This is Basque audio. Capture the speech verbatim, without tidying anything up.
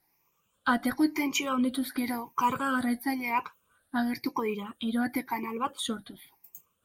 Ateko tentsioa handituz gero, karga garraiatzaileak agertuko dira, eroate-kanal bat sortuz.